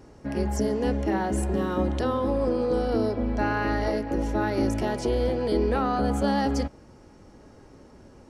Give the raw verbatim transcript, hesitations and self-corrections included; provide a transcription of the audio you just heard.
It's in the past now, don't look back. The fire's catching and all that's left to